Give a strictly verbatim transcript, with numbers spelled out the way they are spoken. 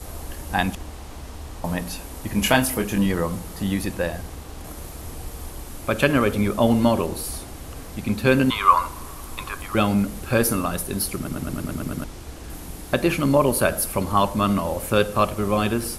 and from it, you can transfer it to Neuron to use it there. By generating your own models, you can turn the neuron into your own personalized instrument. Additional model sets from Hartman or third-party providers